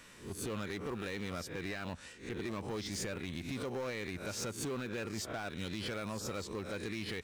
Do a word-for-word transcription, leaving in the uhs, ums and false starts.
soluzione dei problemi, ma speriamo che prima o poi ci si arrivi. Tito Boeri, tassazione del risparmio, dice la nostra ascoltatrice